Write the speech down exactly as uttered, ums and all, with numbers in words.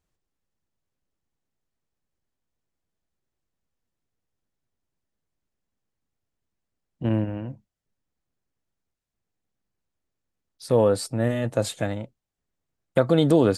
うん。そうですね。確かに。逆にどうで